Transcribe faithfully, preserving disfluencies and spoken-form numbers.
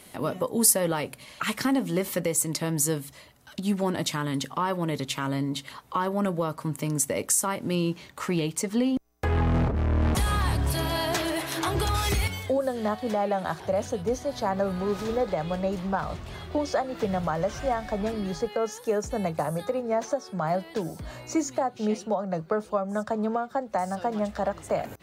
network, but also like I kind of live for this in terms of you want a challenge. I wanted a challenge. I want to work on things that excite me creatively. Unang nakilalang aktres sa Disney Channel movie na Lemonade Mouth, kung saan ipinamalas niya ang kanyang musical skills na nagamit rin niya sa Smile two. Si Scott mismo ang nag-perform ng kanyang mga kanta ng kanyang karakter.